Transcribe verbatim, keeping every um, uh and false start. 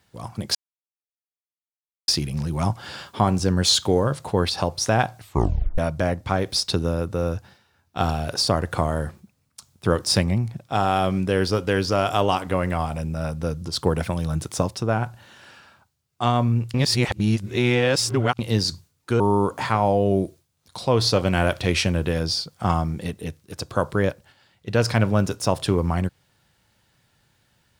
well, an exceedingly well. Hans Zimmer's score, of course, helps that. From uh, bagpipes to the the uh, Sardaukar throat singing. Um, there's a, there's a, a lot going on, and the, the the score definitely lends itself to that. Um, is is good how close of an adaptation it is. Um, it, it it's appropriate. It does kind of lends itself to a minor